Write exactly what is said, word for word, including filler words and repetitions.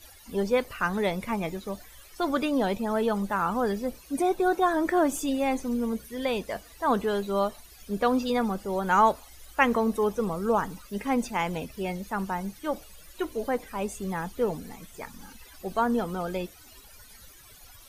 有些旁人看起来就说说不定有一天会用到，或者是你直接丢掉很可惜耶什么什么之类的。但我觉得说你东西那么多，然后办公桌这么乱，你看起来每天上班就就不会开心啊，对我们来讲啊。我不知道你有没有类